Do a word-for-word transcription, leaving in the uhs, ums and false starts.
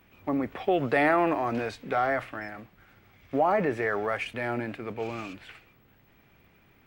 When we pull down on this diaphragm, why does air rush down into the balloons?